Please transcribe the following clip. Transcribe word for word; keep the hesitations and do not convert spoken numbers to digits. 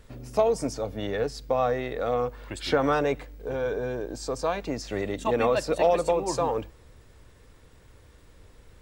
thousands of years by uh, shamanic uh, societies, really. So you know, it's all about sound.